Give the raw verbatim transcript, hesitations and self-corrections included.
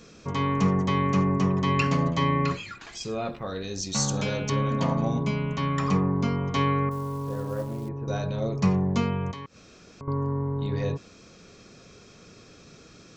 So that part is you start out doing normal. There, right when you get to that note, you hit